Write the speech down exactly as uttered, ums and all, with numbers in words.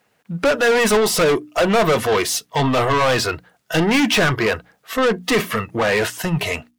But there is also another voice on the horizon, a new champion for a different way of thinking.